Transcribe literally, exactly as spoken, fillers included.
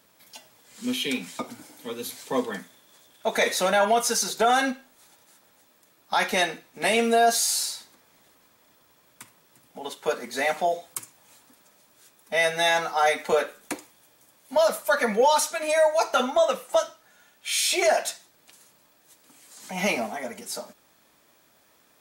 machine or this program. Okay, so now once this is done, I can name this. We'll just put example. And then I put motherfucking wasp in here. What the motherfuck? Shit! Hang on, I gotta get something.